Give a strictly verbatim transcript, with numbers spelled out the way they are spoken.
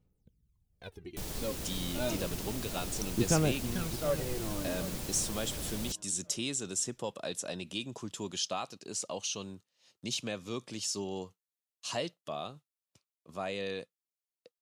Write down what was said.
at the beginning. So, die, die damit rumgerannt sind. Und deswegen ähm, ist zum Beispiel für mich diese These, dass Hip-Hop als eine Gegenkultur gestartet ist, auch schon nicht mehr wirklich so haltbar, weil